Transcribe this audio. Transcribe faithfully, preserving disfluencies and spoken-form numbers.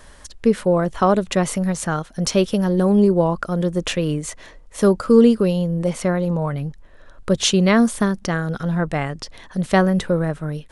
before thought of dressing herself and taking a lonely walk under the trees, so coolly green this early morning, but she now sat down on her bed and fell into a reverie.